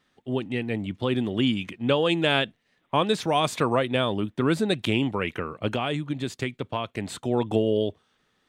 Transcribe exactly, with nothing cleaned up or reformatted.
when and you played in the league, knowing that on this roster right now, Luke, there isn't a game breaker, a guy who can just take the puck and score a goal